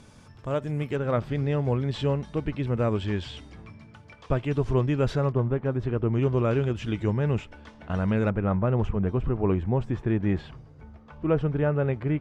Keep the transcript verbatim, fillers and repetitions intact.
παρά την μη καταγραφή νέων μολύνσεων τοπικής μετάδοσης. Πακέτο φροντίδας άνω των δέκα δισεκατομμυρίων δολαρίων για τους ηλικιωμένους αναμένεται να περιλαμβάνει ο ομοσπονδιακός προϋπολογισμός της Τρίτης. Τουλάχιστον τριάντα νεκροί